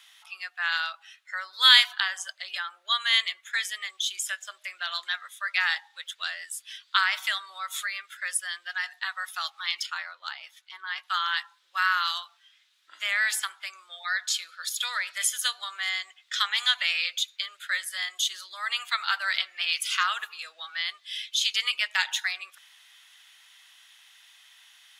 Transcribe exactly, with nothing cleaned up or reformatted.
talking about her life as a young woman in prison, and she said something that I'll never forget, which was, I feel more free in prison than I've ever felt my entire life. And I thought, wow, there is something more to her story. This is a woman coming of age in prison. She's learning from other inmates how to be a woman. She didn't get that training.